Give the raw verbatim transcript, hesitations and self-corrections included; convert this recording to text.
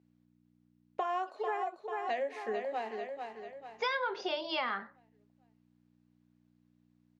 八块还是十块？这么便宜啊？